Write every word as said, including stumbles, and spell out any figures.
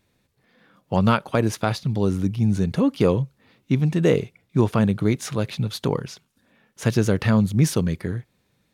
While not quite as fashionable as the Ginza in Tokyo, even today you will find a great selection of stores, such as our town's miso maker,